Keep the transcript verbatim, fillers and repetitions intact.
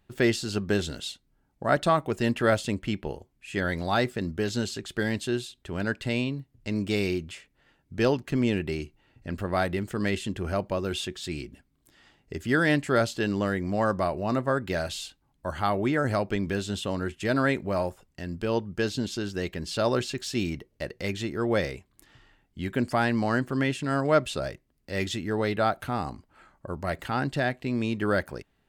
Faces of Business, where I talk with interesting people, sharing life and business experiences to entertain, engage, build community, and provide information to help others succeed. If you're interested in learning more about one of our guests or how we are helping business owners generate wealth and build businesses they can sell or succeed at Exit Your Way, you can find more information on our website, exit your way dot com, or by contacting me directly.